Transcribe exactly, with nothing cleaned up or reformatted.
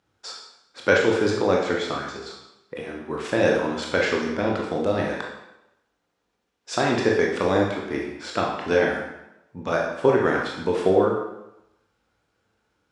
special physical exercises, and were fed on a specially bountiful diet. Scientific philanthropy stopped there, but photographs before